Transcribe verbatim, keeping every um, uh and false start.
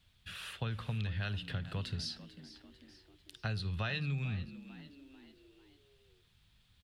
vollkommene Herrlichkeit Gottes. Also, weil nun